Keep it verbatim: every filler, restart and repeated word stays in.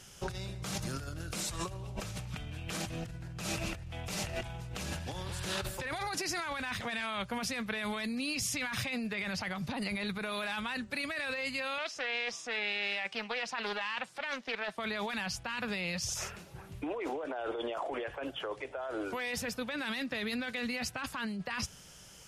Tenemos muchísima buena, bueno, como siempre, buenísima gente que nos acompaña en el programa. El primero de ellos es eh, a quien voy a saludar, Francis Refolio. Buenas tardes. Muy buenas, doña Julia Sancho, ¿qué tal? Pues estupendamente, viendo que el día está fantástico.